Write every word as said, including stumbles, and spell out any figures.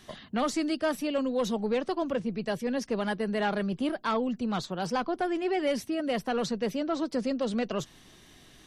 Nos indica cielo nuboso cubierto con precipitaciones que van a tender a remitir a últimas horas. La cota de nieve desciende hasta los setecientos ochocientos metros.